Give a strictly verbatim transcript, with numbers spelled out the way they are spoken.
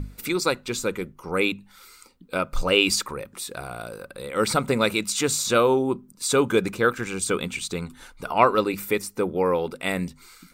It feels like just like a great uh, play script uh, or something. Like it's just so so good. The characters are so interesting. The art really fits the world, and